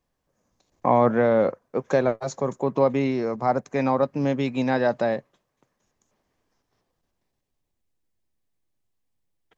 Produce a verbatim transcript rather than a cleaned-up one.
और अ, कैलाश खेर को तो अभी भारत के नवरत्न में भी गिना जाता है।